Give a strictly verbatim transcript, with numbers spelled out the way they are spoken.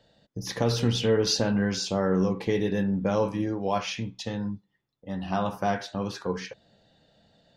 Its customer service centers are located in Bellevue, Washington and Halifax, Nova Scotia.